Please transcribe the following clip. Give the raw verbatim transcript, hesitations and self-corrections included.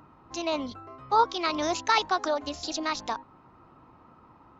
いちねんに大きなニュース改革を実施しました。